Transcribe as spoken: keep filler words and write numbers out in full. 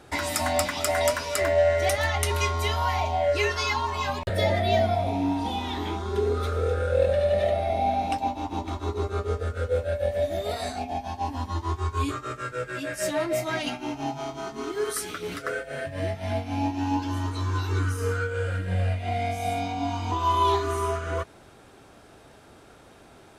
Dad, you can do it! You're the only Daddy-o! It, it sounds like music.